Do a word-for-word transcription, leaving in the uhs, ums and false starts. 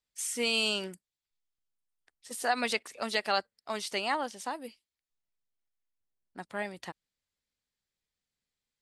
Sim. Você sabe onde é, que- onde é que ela, onde tem ela, você sabe? Na Prime, tá?